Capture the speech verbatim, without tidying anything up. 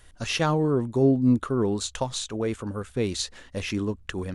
A shower of golden curls tossed away from her face as she looked to him.